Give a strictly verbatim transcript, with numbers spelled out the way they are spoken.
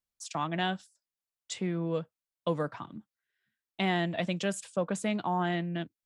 strong enough to overcome. And I think just focusing on